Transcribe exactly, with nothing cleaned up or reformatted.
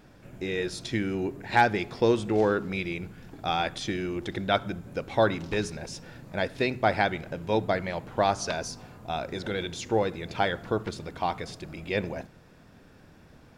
is to have a closed-door meeting uh, to, to conduct the, the party business. And I think by having a vote-by-mail process uh, is going to destroy the entire purpose of the caucus to begin with.